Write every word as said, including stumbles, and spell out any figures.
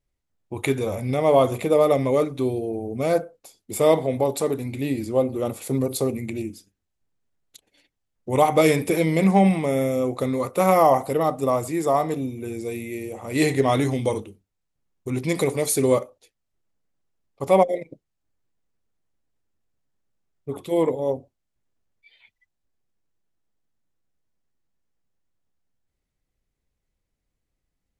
وكده. انما بعد كده بقى لما والده مات بسببهم برضه، بسبب الانجليز، والده يعني في الفيلم مات بسبب الانجليز، وراح بقى ينتقم منهم. آه، وكان وقتها كريم عبد العزيز عامل زي هيهجم عليهم برضه، والاتنين كانوا في نفس الوقت. فطبعا دكتور اه.